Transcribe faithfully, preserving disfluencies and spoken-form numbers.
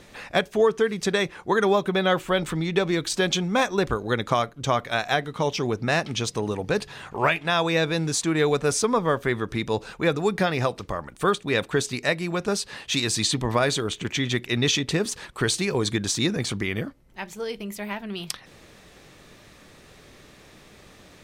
At four thirty today, we're going to welcome in our friend from U W Extension, Matt Lipper. We're going to talk, talk uh, agriculture with Matt in just a little bit. Right now, we have in the studio with us some of our favorite people. We have the Wood County Health Department. First, we have Christy Egge with us. She is the Supervisor of Strategic Initiatives. Christy, always good to see you. Thanks for being here. Absolutely. Thanks for having me.